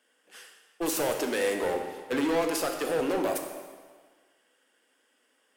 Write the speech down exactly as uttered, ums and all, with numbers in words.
och sa till mig en gång, eller jag hade sagt till honom bara,